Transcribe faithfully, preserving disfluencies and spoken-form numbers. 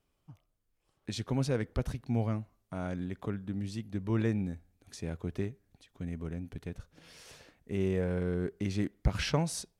J'ai commencé avec Patrick Morin à l'école de musique de Bolène. Donc c'est à côté. Tu connais Bolène peut-être. Et, euh, et j'ai, par chance,